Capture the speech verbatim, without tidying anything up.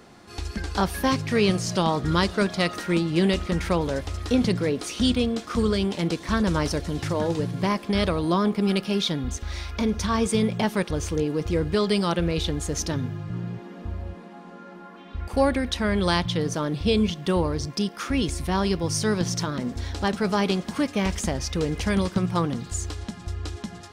A factory-installed Microtech three unit controller integrates heating, cooling, and economizer control with BACnet or LAN communications and ties in effortlessly with your building automation system. Quarter-turn latches on hinged doors decrease valuable service time by providing quick access to internal components.